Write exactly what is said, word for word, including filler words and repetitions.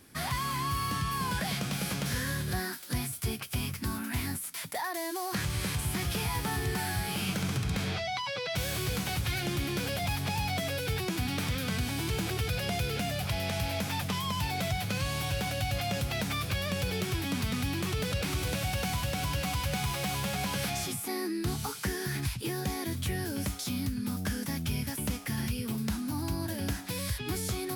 誰も叫ばない視線の奥揺れるtruth沈黙だけが世界を守る虫の